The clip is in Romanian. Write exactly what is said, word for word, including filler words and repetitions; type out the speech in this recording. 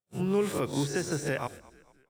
nu-l făcuse să se